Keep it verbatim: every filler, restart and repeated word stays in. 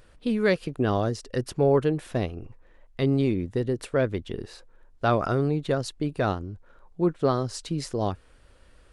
He recognized its mordant fang, and knew that its ravages, though only just begun, would last his life.